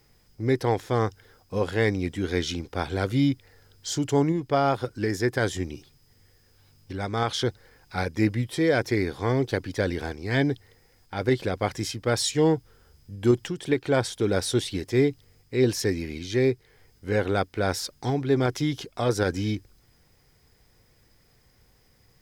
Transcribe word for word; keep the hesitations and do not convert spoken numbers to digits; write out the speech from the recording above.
mettant fin au règne du régime Pahlavi, soutenu par les États-Unis. La marche a débuté à Téhéran, capitale iranienne, avec la participation de toutes les classes de la société et elle s'est dirigée vers la place emblématique Azadi.